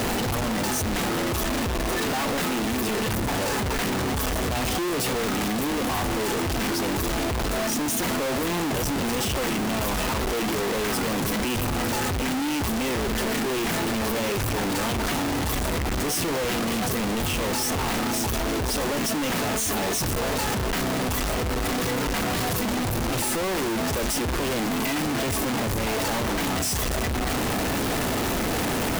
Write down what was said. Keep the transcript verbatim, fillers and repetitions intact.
elements in the grid. That will be user defined. Now here is where the new operator comes in. Since the program doesn't initially know how big your array is going to be, you need new to create an array during runtime. This array needs an initial size, so let's make that size four. A for loop lets you put in n different array elements.